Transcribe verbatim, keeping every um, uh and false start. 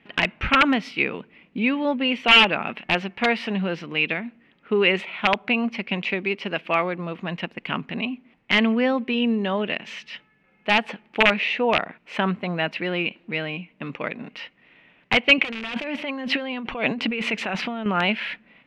I promise you, you will be thought of as a person who is a leader, who is helping to contribute to the forward movement of the company, and will be noticed. That's for sure something that's really, really important. I think another thing that's really important to be successful in life